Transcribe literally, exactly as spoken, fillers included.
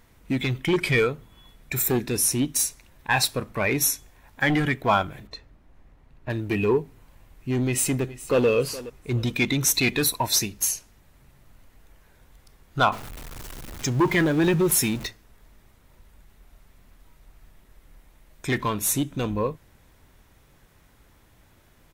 You can click here to filter seats as per price and your requirement. And below you may see the colors indicating status of seats. Now, to book an available seat, click on seat number